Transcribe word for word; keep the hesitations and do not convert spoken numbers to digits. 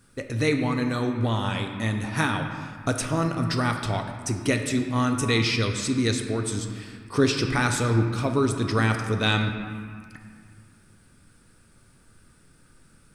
They want to know why and how. A ton of draft talk to get to on today's show. C B S Sports' Chris Trapasso, who covers the draft for them,